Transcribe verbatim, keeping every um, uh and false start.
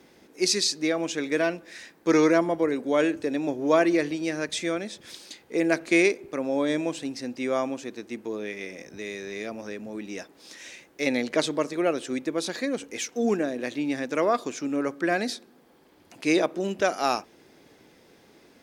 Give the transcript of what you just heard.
Ese es, digamos, el gran programa por el cual tenemos varias líneas de acciones en las que promovemos e incentivamos este tipo de, de, de, digamos, de movilidad. En el caso particular de Subite Pasajeros, es una de las líneas de trabajo, es uno de los planes que apunta a